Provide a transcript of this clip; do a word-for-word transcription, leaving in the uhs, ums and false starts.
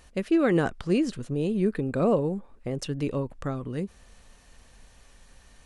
"If you are not pleased with me, you can go," answered the Oak proudly.